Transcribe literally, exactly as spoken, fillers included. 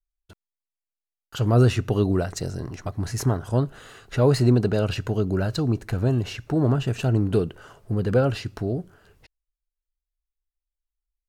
עכשיו, מה זה שיפור רגולציה? זה נשמע כמו סיסמה, נכון? כשה-או אי סי די מדבר על שיפור רגולציה, הוא מתכוון לשיפור ממש שאפשר למדוד. הוא מדבר על שיפור